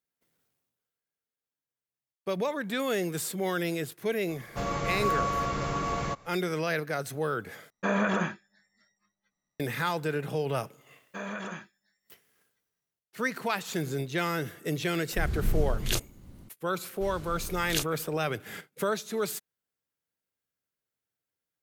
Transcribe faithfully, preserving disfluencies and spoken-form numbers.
But what we're doing this morning is putting anger under the light of God's word. And how did it hold up? Three questions in John in Jonah chapter four. Verse four, verse nine, verse eleven. First two are